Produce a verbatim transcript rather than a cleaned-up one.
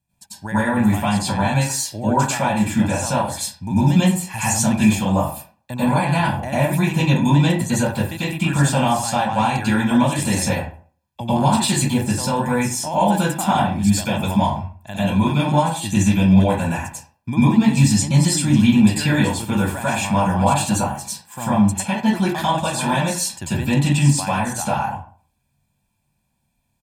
Rare when we find ceramics or tried and true bestsellers, Movement has something she'll love. And right now, everything at Movement is up to fifty percent off site-wide during their Mother's Day sale. A watch is a gift that celebrates all the time you spent with Mom. And a Movement watch is even more than that. Movement uses industry-leading materials for their fresh modern watch designs, from technically complex ceramics to vintage-inspired style.